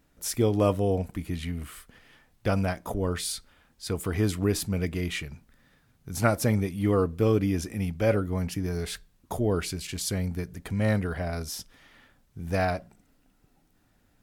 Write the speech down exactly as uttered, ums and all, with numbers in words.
skill level because you've done that course. So for his risk mitigation, it's not saying that your ability is any better going to the other course. It's just saying that the commander has that